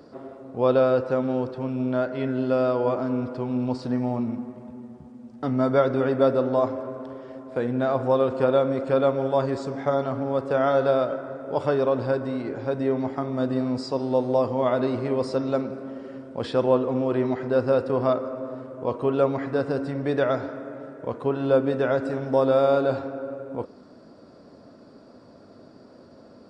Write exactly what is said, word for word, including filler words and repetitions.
ولا تموتن إلا وأنتم مسلمون. أما بعد، عباد الله، فإن أفضل الكلام كلام الله سبحانه وتعالى، وخير الهدي هدي محمد صلى الله عليه وسلم، وشر الأمور محدثاتها، وكل محدثة بدعة، وكل بدعة ضلالة.